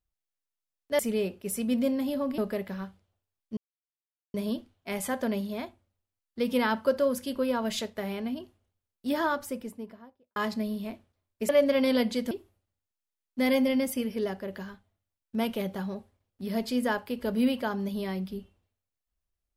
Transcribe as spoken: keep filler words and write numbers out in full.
नसीरे किसी भी दिन नहीं होगी होकर कहा। नहीं, ऐसा तो नहीं है, लेकिन आपको तो उसकी कोई आवश्यकता है नहीं। यह आपसे किसने कहा कि आज नहीं है? नरेंद्र ने लज्जित हो नरेंद्र ने सिर हिलाकर कहा, मैं कहता हूँ यह चीज़ आपके कभी भी काम नहीं आएगी।